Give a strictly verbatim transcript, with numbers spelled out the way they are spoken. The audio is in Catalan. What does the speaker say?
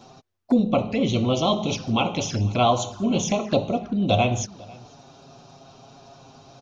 Comparteix amb les altres comarques centrals una certa preponderància.